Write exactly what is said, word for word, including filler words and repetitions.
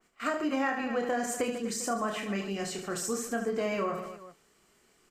Happy to have you with us. Thank you so much for making us your first listen of the day, or